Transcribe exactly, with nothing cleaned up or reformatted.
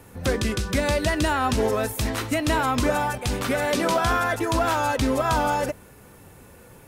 Pretty girl, you're not boss, you're not brag. Girl, you are, you are, you are.